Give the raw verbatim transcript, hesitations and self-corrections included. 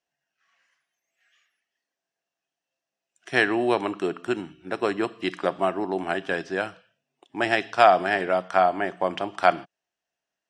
แค่รู้ว่ามันเกิดขึ้นแล้วก็ยกจิตกลับมารู้ลมหายใจเสียไม่ให้ค่าไม่ให้ราคาไม่ให้ความสำคัญ